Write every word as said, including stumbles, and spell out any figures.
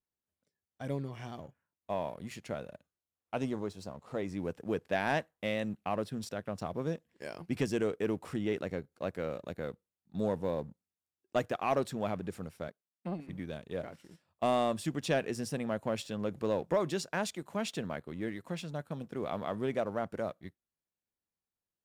I don't know how. Oh, you should try that. I think your voice would sound crazy with with that and auto-tune stacked on top of it. Yeah. Because it'll it'll create like a like a like a more of a like the auto-tune will have a different effect mm. if you do that. Yeah. Got you. Um, Super Chat isn't sending my question. Look below, bro. Just ask your question, Michael. Your your question's not coming through. I'm, I really got to wrap it up. You're,